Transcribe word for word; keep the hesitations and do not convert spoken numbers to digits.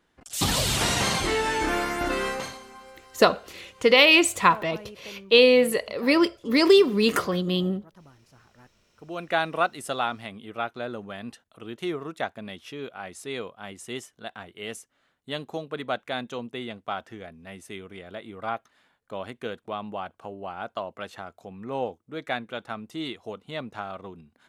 So today's topic is really, really reclaiming ขบวนการรัฐอิสลามแห่งอิรักและเลวันต์หรือที่รู้จักกันในชื่อ ไอซิล ไอซิส และ ไอ เอส ยังคงปฏิบัติการโจมตีอย่างป่าเถื่อนในซีเรียและอิรักก่อให้เกิดความหวาดผวาต่อประชาคมโลกด้วยการกระทำที่โหดเหี้ยมทารุณ